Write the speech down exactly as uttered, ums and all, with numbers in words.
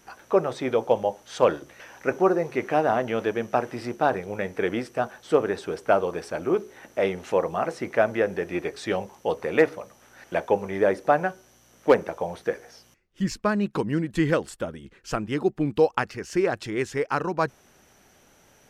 conocido como Sol. Recuerden que cada año deben participar en una entrevista sobre su estado de salud e informar si cambian de dirección o teléfono. La comunidad hispana cuenta con ustedes. Hispanic Community Health Study, san diego punto h c h s arroba